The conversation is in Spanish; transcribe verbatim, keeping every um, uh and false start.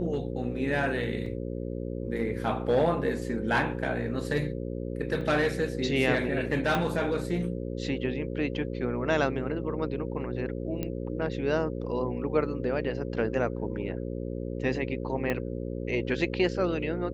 o comida de, de Japón, de Sri Lanka, de no sé. ¿Qué te parece si, Sí, si a mí, agendamos algo así? sí, yo siempre he dicho que una una de las mejores formas de uno conocer un- una ciudad o un lugar donde vaya es a través de la comida. Entonces hay que comer. Eh, yo sé que Estados Unidos no